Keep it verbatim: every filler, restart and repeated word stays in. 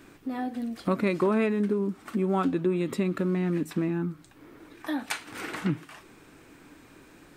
Now then. Okay, go ahead and do. You want to do your Ten Commandments, ma'am? Oh. Hmm.